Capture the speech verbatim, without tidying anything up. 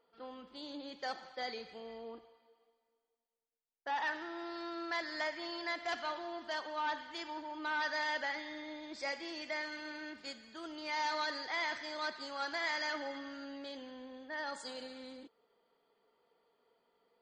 كنتم فيه تختلفون فأما الذين كفروا فأعذبهم عذابا شديدا في الدنيا والآخرة وما لهم من ناصرين